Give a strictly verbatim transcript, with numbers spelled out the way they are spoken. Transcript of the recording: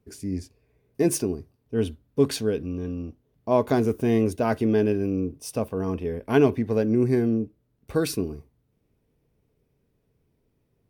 sixties instantly. There's books written and all kinds of things documented and stuff around here. I know people that knew him personally.